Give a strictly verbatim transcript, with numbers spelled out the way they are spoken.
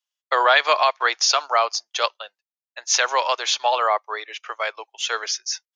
Arriva operates some routes in Jutland, and several other smaller operators provide local services.